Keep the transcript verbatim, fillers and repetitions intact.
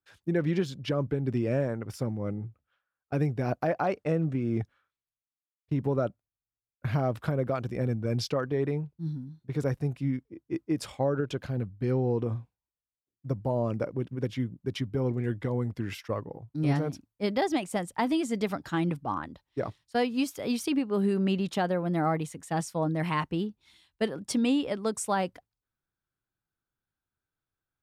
you know, if you just jump into the end with someone, I think that I, I envy people that have kind of gotten to the end and then start dating, mm-hmm. because I think you it, it's harder to kind of build the bond that would that you that you build when you're going through struggle. Does yeah, that make sense? It does make sense. I think it's a different kind of bond. Yeah. So you you see people who meet each other when they're already successful and they're happy, but to me it looks like